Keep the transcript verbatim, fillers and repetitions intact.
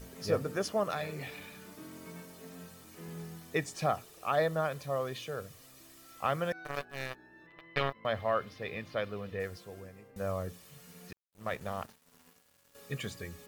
So, yeah. But this one, I, it's tough. I am not entirely sure. I'm gonna go with my heart and say Inside Llewyn Davis will win, even though I might not. Interesting.